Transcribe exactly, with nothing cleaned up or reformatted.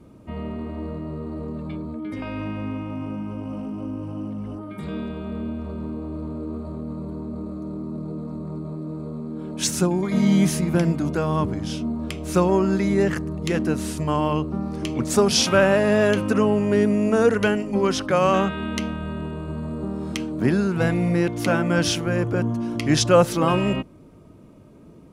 Ist so easy, wenn du da bist, so leicht jedes Mal und so schwer drum immer, wenn du musst gehen. Weil wenn wir zusammen schweben, ist das Land